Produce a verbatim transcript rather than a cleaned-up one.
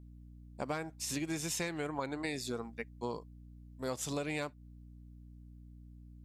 Ya ben çizgi dizi sevmiyorum, anime izliyorum direkt bu. Ve Atılların yap